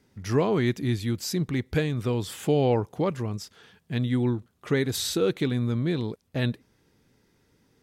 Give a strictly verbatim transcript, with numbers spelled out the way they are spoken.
draw it is you'd simply paint those four quadrants and you'll create a circle in the middle. And